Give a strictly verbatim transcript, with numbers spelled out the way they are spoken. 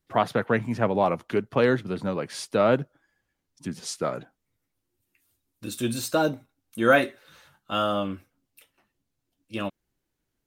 prospect rankings have a lot of good players, but there's no like stud. This dude's a stud. This dude's a stud. You're right. Um, you know,